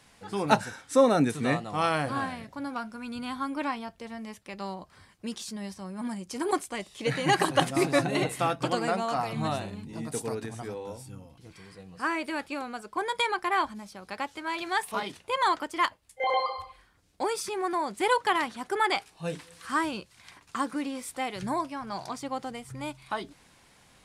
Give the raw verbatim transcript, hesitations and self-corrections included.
そうなんです。そうなんですね。はい、はい、この番組にねんはんぐらいやってるんですけど、三木市の良さを今まで一度も伝えきれていなかったというねことが今分かりましたね。いいところですよ。ありがとうございます。はい、では今日はまずこんなテーマからお話を伺ってまいります。はい、テーマはこちら。美味しいものをゼロからひゃくまで。はい、はい、アグリスタイル農業のお仕事ですね。はい。